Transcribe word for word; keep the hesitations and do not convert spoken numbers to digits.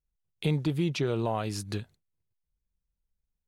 individualized,